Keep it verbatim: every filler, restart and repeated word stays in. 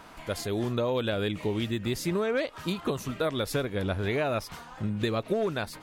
la segunda ola del covid diecinueve y consultarle acerca de las llegadas de vacunas